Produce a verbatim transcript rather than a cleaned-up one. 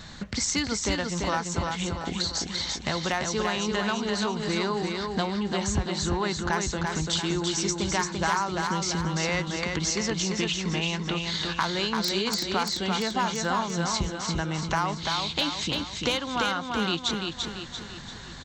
É preciso ter a vinculação de recursos. É, o Brasil ainda não resolveu, não universalizou a educação infantil, existem gargalos no ensino médio que precisa de investimento, além de situações de evasão no ensino fundamental. Enfim, ter uma política